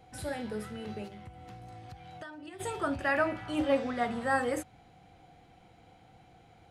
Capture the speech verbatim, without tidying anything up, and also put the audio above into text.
del dos mil veinte. También se encontraron irregularidades